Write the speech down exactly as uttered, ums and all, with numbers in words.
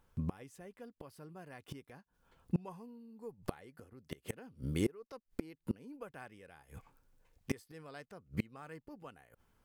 Bicycle पसलमा राखिएका महँगो बाइकहरू देखेर मेरो त पेट नै बटारिएर आयो। त्यसले मलाई त बिमारै पो बनायो।